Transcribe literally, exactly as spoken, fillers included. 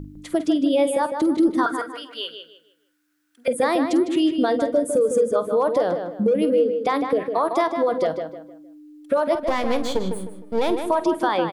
twenty D S up to two thousand P P A. Designed to treat multiple sources of water, borewell, tanker or tap water. Product dimensions: length forty-five,